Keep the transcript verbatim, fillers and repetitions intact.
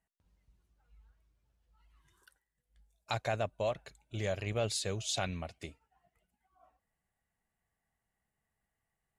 A cada porc li arriba el seu Sant Martí.